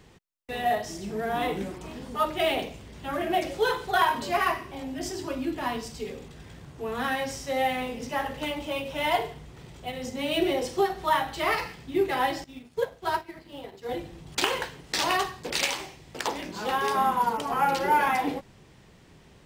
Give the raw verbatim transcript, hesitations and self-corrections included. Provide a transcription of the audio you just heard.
Fist, right? Okay, now we're going to make flip-flap jack, and this is what you guys do. When I say he's got a pancake head, and his name is Flip-Flap Jack, you guys, you flip-flap your hands. Ready? Flip-flap Jack. Good job. All right.